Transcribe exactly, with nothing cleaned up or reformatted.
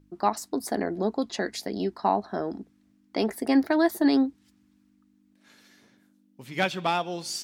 a gospel-centered local church that you call home. Thanks again for listening. Well, if you got your Bibles,